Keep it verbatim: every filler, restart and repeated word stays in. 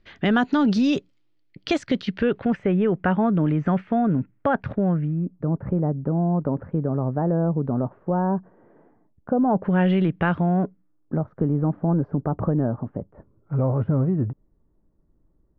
Mais maintenant, Guy, qu'est-ce que tu peux conseiller aux parents dont les enfants n'ont pas trop envie d'entrer là-dedans, d'entrer dans leurs valeurs ou dans leur foi? Comment encourager les parents lorsque les enfants ne sont pas preneurs, en fait? Alors, j'ai envie de dire